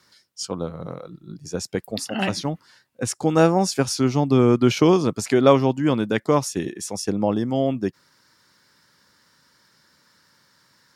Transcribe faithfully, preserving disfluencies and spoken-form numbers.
sur le, les aspects concentration. Ouais. Est-ce qu'on avance vers ce genre de, de choses ? Parce que là, aujourd'hui, on est d'accord, c'est essentiellement les mondes, des